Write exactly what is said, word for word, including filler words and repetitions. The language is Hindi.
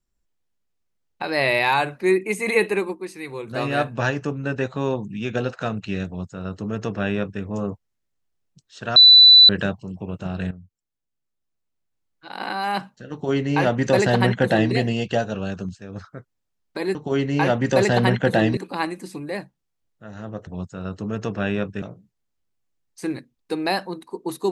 अबे यार, फिर इसीलिए तेरे को कुछ नहीं बोलता नहीं मैं। अब भाई तुमने देखो ये गलत काम किया है बहुत ज्यादा। तुम्हें तो भाई अब देखो श्राप, बेटा अब तुमको बता रहे हो। हाँ। चलो कोई नहीं, आज अभी तो पहले कहानी असाइनमेंट का तो सुन टाइम भी ले। नहीं है, क्या करवाए तुमसे अब। पहले, तो कोई नहीं, आज अभी तो पहले कहानी असाइनमेंट का तो सुन टाइम। ले, तो कहानी तो सुन ले। हाँ हाँ, बत बहुत ज्यादा तुम्हें तो भाई अब देखो। सुन। तो मैं उनको उसको